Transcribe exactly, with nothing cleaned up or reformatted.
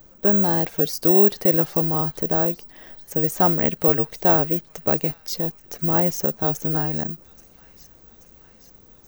Gruppen er for stor til å få mat i dag, så vi samler på lukta av hvitt bagettkjøtt, mais og Thousand Island.